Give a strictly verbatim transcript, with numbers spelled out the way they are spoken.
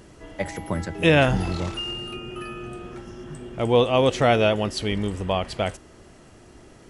extra points up. Yeah. I will. I will try that once we move the box back.